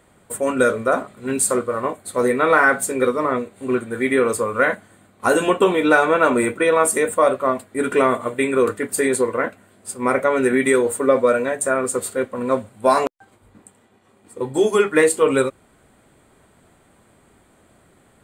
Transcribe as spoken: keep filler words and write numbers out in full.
ஃபோனில் இருந்தால் இன்ஸ்டால் பண்ணணும். ஸோ அது என்னெல்லாம் ஆப்ஸுங்கிறத நான் உங்களுக்கு இந்த வீடியோவில் சொல்கிறேன். அது மட்டும் இல்லாமல் நம்ம எப்படியெல்லாம் சேஃபாக இருக்கான் இருக்கலாம் அப்படிங்கிற ஒரு டிப்ஸையும் சொல்கிறேன். ஸோ மறக்காமல் இந்த வீடியோவை ஃபுல்லாக பாருங்கள், சேனலை சப்ஸ்கிரைப் பண்ணுங்கள். வாங்க. ஸோ கூகுள் ப்ளே ஸ்டோரில் இருந்து